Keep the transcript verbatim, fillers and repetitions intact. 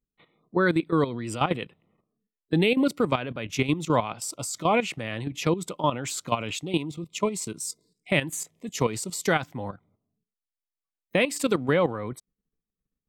where the Earl resided. The name was provided by James Ross, a Scottish man who chose to honour Scottish names with choices, hence the choice of Strathmore. Thanks to the railroads,